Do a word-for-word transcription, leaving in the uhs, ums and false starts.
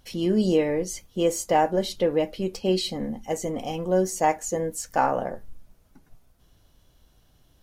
few years he established a reputation as an Anglo-Saxon scholar.